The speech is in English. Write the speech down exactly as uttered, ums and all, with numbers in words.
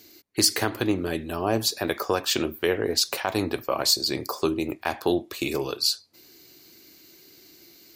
His company made knives and a collection of various cutting devices including apple peelers.